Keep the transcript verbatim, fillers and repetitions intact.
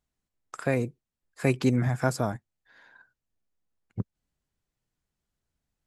เคยเคยกินไหมฮะข้าวซอย